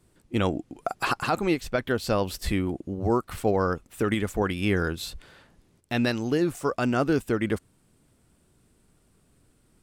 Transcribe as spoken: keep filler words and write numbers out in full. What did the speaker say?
you know, how can we expect ourselves to work for thirty to forty years and then live for another thirty to